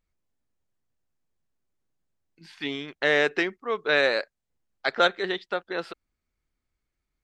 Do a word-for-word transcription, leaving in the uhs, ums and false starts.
Sim, é, tem pro... é, é claro que a gente está pensando